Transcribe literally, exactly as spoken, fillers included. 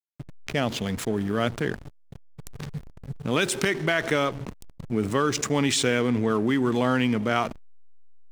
counseling for you right there. Now let's pick back up with verse twenty-seven, where we were learning about